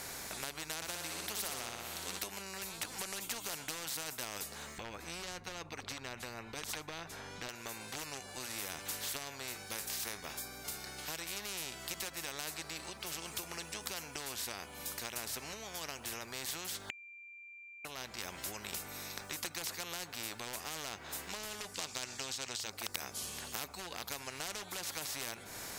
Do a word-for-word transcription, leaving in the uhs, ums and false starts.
Nabi Nathan diutus Allah untuk menunjuk, menunjukkan dosa Daud, bahwa ia telah berzina dengan Batseba dan membunuh Uria, suami Batseba. Hari ini kita tidak lagi diutus untuk menunjukkan dosa, karena semua orang di dalam Yesus telah diampuni. Ditegaskan lagi bahwa Allah melupakan dosa-dosa kita. Aku akan menaruh belas kasihan